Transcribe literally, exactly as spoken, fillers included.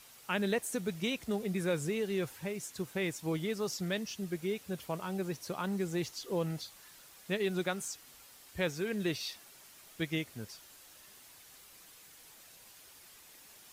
eine letzte Begegnung in dieser Serie Face to Face, wo Jesus Menschen begegnet von Angesicht zu Angesicht und ja, ihnen so ganz persönlich begegnet.